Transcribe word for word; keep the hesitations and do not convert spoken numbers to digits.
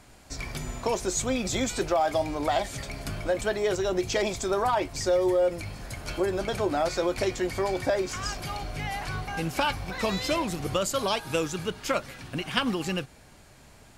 Of course, the Swedes used to drive on the left, and then twenty years ago they changed to the right, so um, we're in the middle now, so we're catering for all tastes. In fact, the controls of the bus are like those of the truck, and it handles in a